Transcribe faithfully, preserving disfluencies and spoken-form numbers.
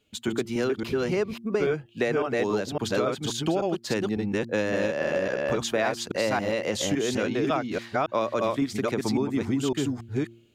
stykker, de havde kæmpe landområder, altså på størrelse med Storbritannien, øh, på tværs af, af Syrien og Irak, og, og de fleste kan formodentlig huske